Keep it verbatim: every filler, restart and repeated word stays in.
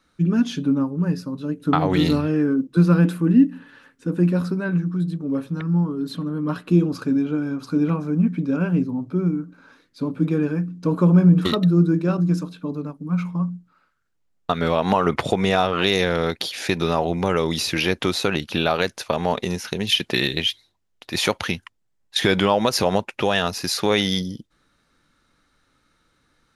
Plus de match et Donnarumma, il sort Ah directement deux oui. arrêts, euh, deux arrêts de folie. Ça fait qu'Arsenal, du coup, se dit, bon, bah finalement, euh, si on avait marqué, on serait déjà, on serait déjà revenu. Puis derrière, ils ont un peu, euh, ils ont un peu galéré. T'as encore même une Et, frappe de Odegaard qui est sortie par Donnarumma, je crois. ah, mais vraiment, le premier arrêt euh, qui fait Donnarumma, là où il se jette au sol et qu'il l'arrête vraiment in extremis, j'étais j'étais surpris. Parce que Donnarumma, c'est vraiment tout ou rien. C'est soit il,